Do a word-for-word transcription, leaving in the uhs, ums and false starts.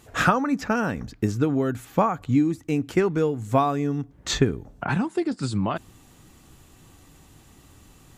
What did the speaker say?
How many times is the word fuck used in Kill Bill Volume two? I don't think it's as much.